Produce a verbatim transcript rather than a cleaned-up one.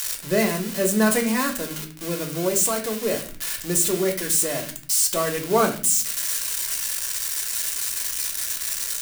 Then, as nothing happened, with a voice like a whip, Mister Wicker said, "Start at once."